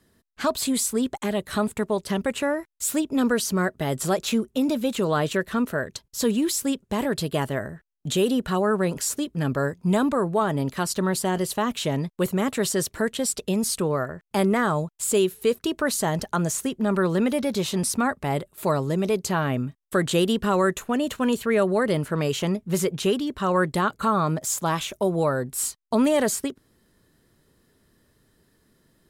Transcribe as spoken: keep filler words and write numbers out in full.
Helps you sleep at a comfortable temperature? Sleep Number Smart Beds let you individualize your comfort so you sleep better together. J D Power ranks Sleep Number number one in customer satisfaction with mattresses purchased in-store. And now, save fifty percent on the Sleep Number Limited Edition Smart Bed for a limited time. For J D Power twenty twenty-three award information, visit j d power dot com slash awards. Only at a Sleep...